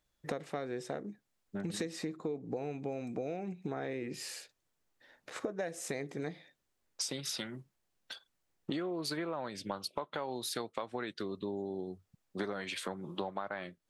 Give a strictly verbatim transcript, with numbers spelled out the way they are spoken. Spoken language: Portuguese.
tentaram fazer, sabe? Não Uhum. sei se ficou bom, bom, bom, mas ficou decente, né? Sim, sim. E os vilões, mano? Qual que é o seu favorito do vilões de filme do Homem-Aranha?